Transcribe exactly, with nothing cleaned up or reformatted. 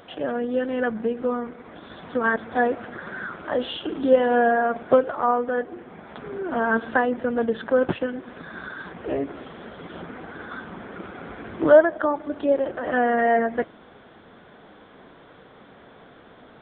Okay, you need a big one, flat type. I should yeah, put all the uh, sites in the description. It's a little complicated. Uh, the